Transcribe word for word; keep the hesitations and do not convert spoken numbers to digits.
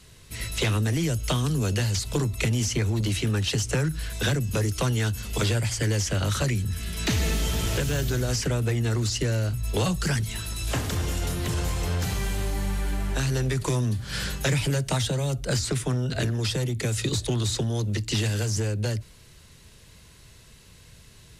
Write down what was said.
في عملية طعن ودهس قرب كنيس يهودي في مانشستر غرب بريطانيا وجرح ثلاثة آخرين. تبادل أسرى بين روسيا وأوكرانيا. أهلا بكم. رحلة عشرات السفن المشاركة في أسطول الصمود باتجاه غزة بات